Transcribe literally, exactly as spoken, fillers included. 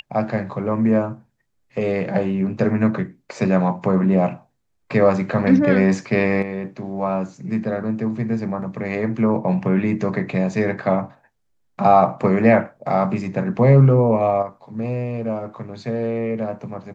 Acá en Colombia eh, hay un término que se llama pueblear, que básicamente Ujú. es que tú vas literalmente un fin de semana, por ejemplo, a un pueblito que queda cerca a pueblear, a visitar el pueblo, a comer, a conocer, a tomarse